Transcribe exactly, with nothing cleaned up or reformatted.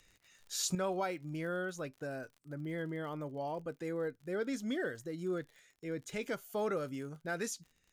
Snow White mirrors, like the the mirror mirror on the wall, but they were they were these mirrors that you would they would take a photo of you. Now this